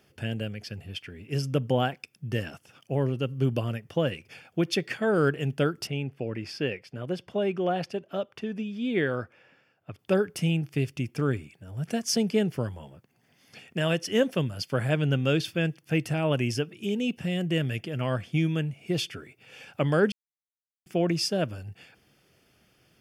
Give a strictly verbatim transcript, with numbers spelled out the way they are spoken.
pandemics in history is the Black Death, or the bubonic plague, which occurred in thirteen forty-six. Now, this plague lasted up to the year of thirteen fifty-three. Now, let that sink in for a moment. Now, it's infamous for having the most fatalities of any pandemic in our human history. Emerging in forty-seven,